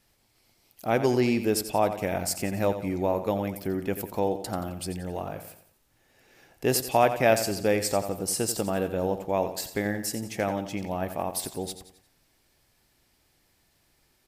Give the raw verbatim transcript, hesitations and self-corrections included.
I believe this podcast can help you while going through difficult times in your life. This podcast is based off of a system I developed while experiencing challenging life obstacles.